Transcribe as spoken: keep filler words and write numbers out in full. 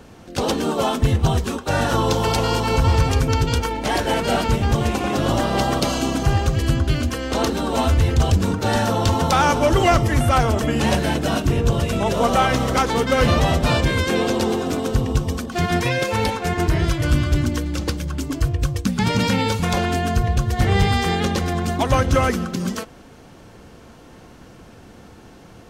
Olúwa mi mo dúpẹ́ o, Ẹlẹ́dàá mi mo yìn ọ́. Olúwa mi mo dúpẹ́ o. Bàbá Olúwa fi sayọ̀ mi. Ẹlẹ́dàá mi mo yìn ọ́. Ọ̀pọ̀ láyé ká ṣọjọ́ yìí. Ọba mi jó. Ọlọ́jọ́ yìí.